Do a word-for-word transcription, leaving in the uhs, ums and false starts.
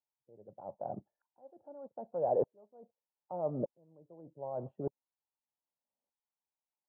about them. I have a ton of respect for that. It feels like um, in Legally Blonde, she was